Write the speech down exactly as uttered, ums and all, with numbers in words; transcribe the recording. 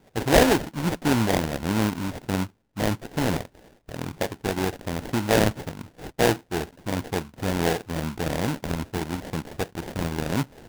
as well as eastern Maine, meaning eastern Montana. That means that there is Tennessee Lansing, Spoke with canceled General Randone until recent trip to Cameroon,